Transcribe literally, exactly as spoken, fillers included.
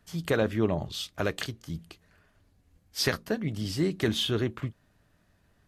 à la violence, à la critique. Certains lui disaient qu'elle serait plus